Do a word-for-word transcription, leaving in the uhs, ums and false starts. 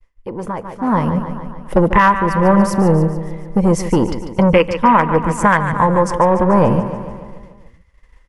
It was like flying, for the path was worn smooth with his feet and baked hard with the sun almost all the way.